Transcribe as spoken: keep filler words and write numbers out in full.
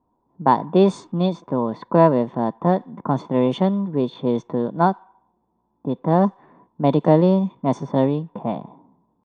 But this needs to square with a third consideration, which is to not deter medically necessary care.